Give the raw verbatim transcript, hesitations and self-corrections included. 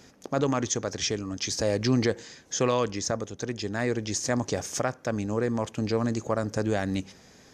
Ma Don Maurizio Patriciello non ci sta e aggiunge: solo oggi, sabato tre gennaio, registriamo che a Fratta Minore è morto un giovane di quarantadue anni.